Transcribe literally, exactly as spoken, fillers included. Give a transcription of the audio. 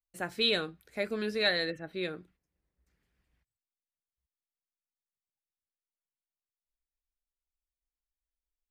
Desafío. High School Musical, el desafío.